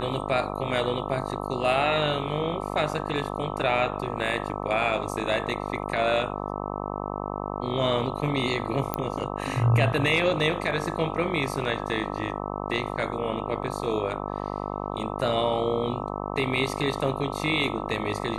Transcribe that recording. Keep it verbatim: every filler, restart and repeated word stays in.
Ah. Como é aluno particular, eu não faço aqueles contratos, né? Tipo, ah, você vai ter que ficar um ano comigo. Que até nem eu, nem eu quero esse compromisso, né? De ter, de ter que ficar um ano com a pessoa. Então, tem mês que eles estão contigo, tem mês que eles